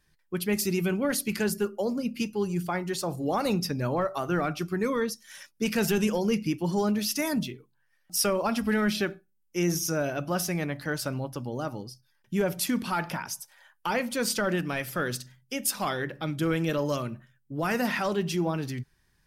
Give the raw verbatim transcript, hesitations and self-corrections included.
which makes it even worse because the only people you find yourself wanting to know are other entrepreneurs because they're the only people who understand you. So entrepreneurship is a blessing and a curse on multiple levels. You have two podcasts. I've just started my first. It's hard. I'm doing it alone. Why the hell did you want to do